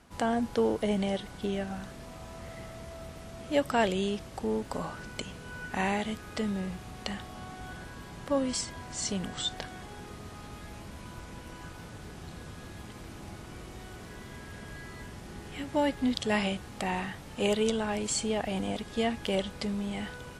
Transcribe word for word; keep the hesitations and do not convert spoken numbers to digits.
taantuu energiaa, joka liikkuu kohti äärettömyyttä pois sinusta. Ja voit nyt lähettää erilaisia energiakertymiä